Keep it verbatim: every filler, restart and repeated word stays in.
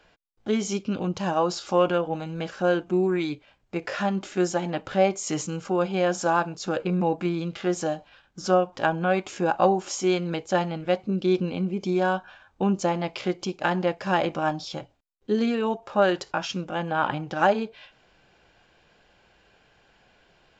risiken und herausforderungen michal bury bekannt für seine präzisen-vorhersagen zur immobilienkrise sorgt erneut für aufsehen mit seinen wetten gegen nvidia und seiner kritik an der kai-branche. Leopold Aschenbrenner ein drei